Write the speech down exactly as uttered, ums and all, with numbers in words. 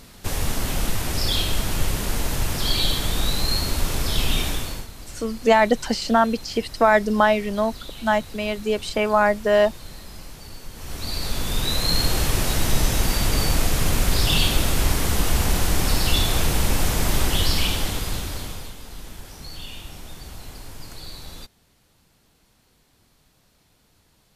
Yerde taşınan bir çift vardı. My Renault Nightmare diye bir şey vardı.